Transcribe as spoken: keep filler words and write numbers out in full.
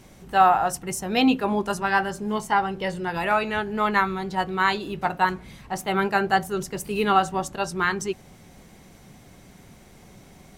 expressament i que moltes vegades no saben què és una garoina, no n'han menjat mai i per tant estem encantats doncs, que estiguin a les vostres mans. I